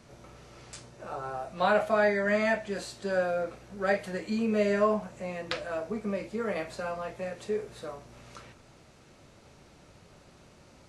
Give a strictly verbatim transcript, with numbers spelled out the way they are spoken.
uh, modify your amp, just uh, write to the email, and uh, we can make your amp sound like that too. So.